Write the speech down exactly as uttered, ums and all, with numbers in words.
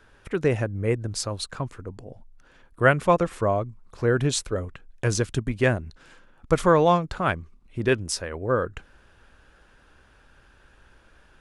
After they had made themselves comfortable, Grandfather Frog cleared his throat as if to begin, but for a long time he didn't say a word.